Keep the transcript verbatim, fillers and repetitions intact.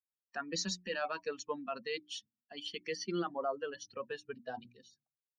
També s'esperava que els bombardeigs aixequessin la moral de les tropes britàniques.